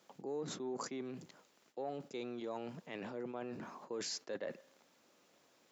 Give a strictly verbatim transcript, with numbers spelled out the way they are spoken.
Goh Soo Khim, Ong Keng Yong and Herman Hochstadt